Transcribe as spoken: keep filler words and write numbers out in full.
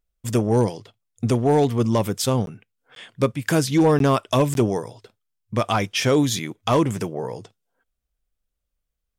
of the world, the world would love its own. But because you are not of the world, but I chose you out of the world,